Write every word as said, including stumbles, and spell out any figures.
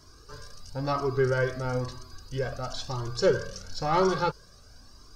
and that would be raid mode. Yeah, that's fine too. So I only have